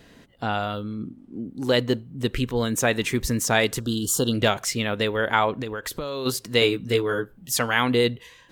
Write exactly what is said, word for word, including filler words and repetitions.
um, led the, the people inside, the troops inside, to be sitting ducks. You know, they were out, they were exposed, they they were surrounded.